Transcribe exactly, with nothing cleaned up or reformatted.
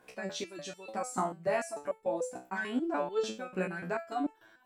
expectativa de votação dessa proposta ainda hoje pelo plenário da Câmara,